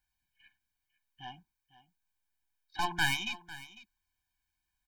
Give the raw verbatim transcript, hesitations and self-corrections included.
Đấy. Đấy. Sau này